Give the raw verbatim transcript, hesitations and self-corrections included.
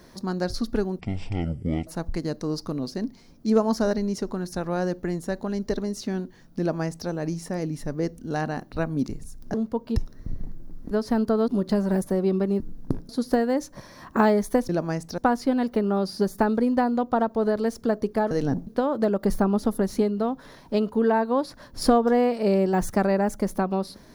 mandar sus preguntas al WhatsApp que ya todos conocen y vamos a dar inicio con nuestra rueda de prensa con la intervención de la maestra Larisa Elizabeth Lara Ramírez. Un poquito. Sean todos, muchas gracias, bienvenidos ustedes a este de la maestra. espacio en el que nos están brindando para poderles platicar Adelante. de lo que estamos ofreciendo en Q-Lagos sobre eh, las carreras que estamos